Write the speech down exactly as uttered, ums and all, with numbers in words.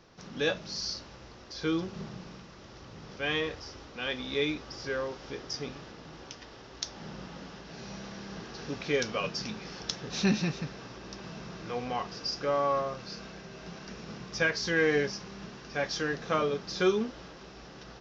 Lips two, Vance ninety-eight zero fifteen. Who cares about teeth? No marks and scars. Texture is texture and color two.